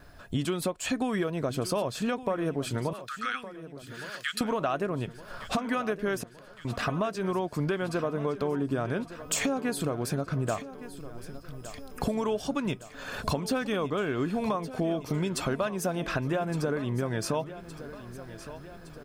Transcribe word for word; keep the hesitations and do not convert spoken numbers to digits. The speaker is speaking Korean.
이준석 최고위원이 가셔서 실력 발휘해보시는 건 유튜브로 나대로님, 황교안 대표의 단마진으로 군대 면제받은 걸 떠올리게 하는 최악의 수라고 생각합니다. 콩으로 허브님, 검찰개혁을 의혹 많고 국민 절반 이상이 반대하는 자를 임명해서